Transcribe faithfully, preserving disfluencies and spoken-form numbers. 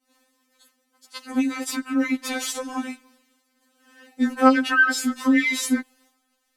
I mean, that's a great testimony. You've got to trust the priest.